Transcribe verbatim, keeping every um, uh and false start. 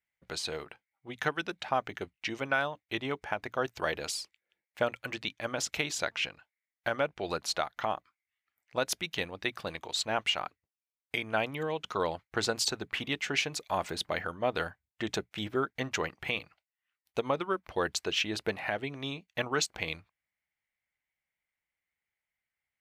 episode, we covered the topic of juvenile idiopathic arthritis, found under the M S K section, m ed bullets dot com. Let's begin with a clinical snapshot. A nine-year-old girl presents to the pediatrician's office by her mother due to fever and joint pain. The mother reports that she has been having knee and wrist pain